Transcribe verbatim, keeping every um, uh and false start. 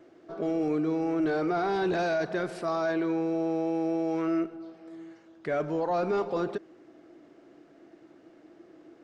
تقولون ما لا تفعلون كبر مقتا